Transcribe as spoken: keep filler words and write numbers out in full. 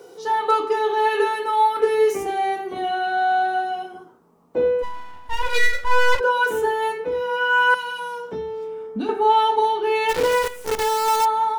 j'invoquerai le nom du Seigneur. Aide au Seigneur de voir mourir les siens.